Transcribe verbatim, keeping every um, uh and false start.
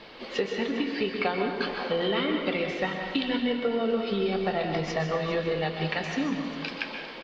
Se certifican la empresa y la metodología para el desarrollo de la aplicación.